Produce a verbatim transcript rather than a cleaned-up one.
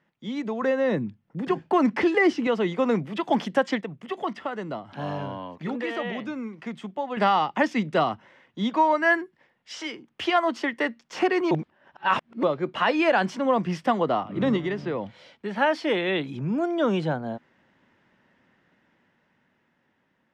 이 노래는 무조건 클래식이어서 이거는 무조건 기타 칠 때 무조건 쳐야 된다. 아, 여기서 모든 그 주법을 다 할 수 있다. 이거는 시, 피아노 칠 때 체르니 아 뭐야 그 바이엘 안 치는 거랑 비슷한 거다. 이런 음. 얘기를 했어요. 근데 사실 입문용이잖아요.